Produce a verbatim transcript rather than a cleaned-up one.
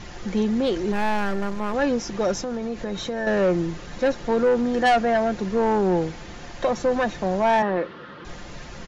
They make lah, lama. Why you got so many questions? Just follow me lah where I want to go. Talk so much for what?